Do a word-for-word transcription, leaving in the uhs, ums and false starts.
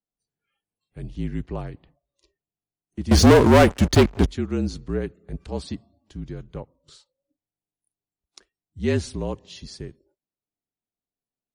And he replied, "It is not right to take the children's bread and toss it to their dogs." "Yes, Lord," she said.